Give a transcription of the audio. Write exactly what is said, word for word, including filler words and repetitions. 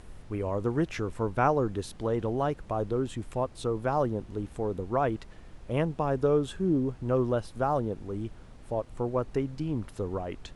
We are the richer for valor displayed alike by those who fought so valiantly for the right, and by those who, no less valiantly, fought for what they deemed the right.